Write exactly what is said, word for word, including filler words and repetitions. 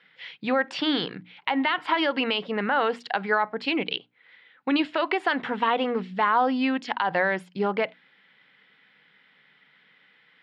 your team, and that's how you'll be making the most of your opportunity. When you focus on providing value to others, you'll get